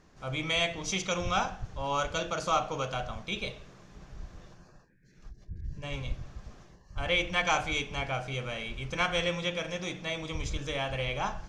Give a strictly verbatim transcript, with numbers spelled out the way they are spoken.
अभी मैं कोशिश करूँगा और कल परसों आपको बताता हूँ, ठीक है? नहीं नहीं, अरे इतना काफ़ी है, इतना काफ़ी है भाई, इतना पहले मुझे करने दो, इतना ही मुझे मुश्किल से याद रहेगा।